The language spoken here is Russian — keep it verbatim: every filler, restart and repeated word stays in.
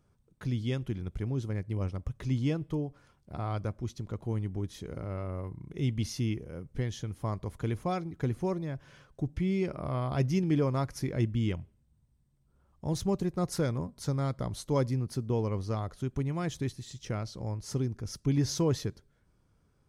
клиенту или напрямую звонят, неважно, по клиенту, допустим, какой-нибудь эй би си Pension Fund of California, купи один миллион акций ай би эм. Он смотрит на цену, цена там сто одиннадцать долларов за акцию, и понимает, что если сейчас он с рынка спылесосит